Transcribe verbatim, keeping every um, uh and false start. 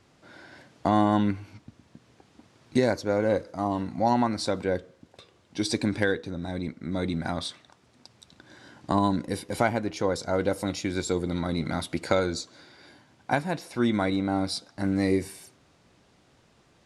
Um, yeah, that's about it. Um, while I'm on the subject, just to compare it to the Mighty, Mighty Mouse, um, if, if I had the choice, I would definitely choose this over the Mighty Mouse, because I've had three Mighty Mouse, and they've